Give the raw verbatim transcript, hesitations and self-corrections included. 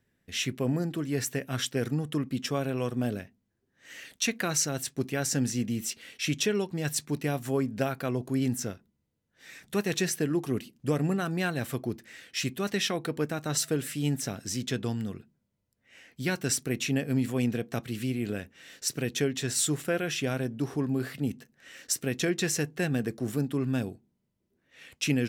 și pământul este așternutul picioarelor mele. Ce casă ați putea să-mi zidiți și ce loc mi-ați putea voi da ca locuință? Toate aceste lucruri doar mâna mea le-a făcut și toate și-au căpătat astfel ființa, zice Domnul. Iată spre cine îmi voi îndrepta privirile, spre cel ce suferă și are duhul mâhnit, spre cel ce se teme de cuvântul meu. Cine